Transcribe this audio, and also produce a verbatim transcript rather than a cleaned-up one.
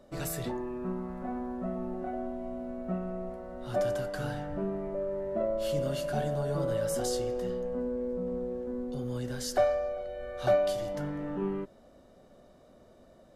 気がする。暖かい日の光のような優しい手、思い出した、はっきりと。